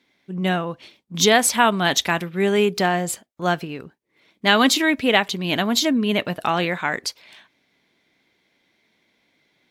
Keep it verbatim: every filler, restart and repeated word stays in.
know just how much God really does love you. Now I want you to repeat after me, and I want you to mean it with all your heart.